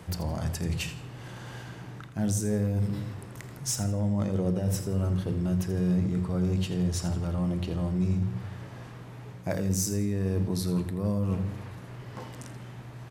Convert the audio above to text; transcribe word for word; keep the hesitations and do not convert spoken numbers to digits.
طاعتک. عرض سلام و ارادت دارم خدمت یکایک سروران گرامی، اعزه بزرگوار،